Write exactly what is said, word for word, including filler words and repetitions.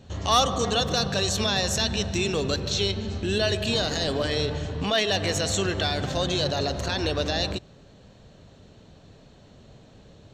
और कुदरत का करिश्मा ऐसा कि तीनों बच्चे लड़कियां हैं। वहीं महिला के ससुर रिटायर्ड फौजी अदालत खान ने बताया कि